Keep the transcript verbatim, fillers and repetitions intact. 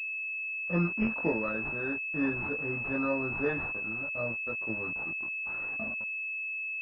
An equalizer is a generalization of the coordinates.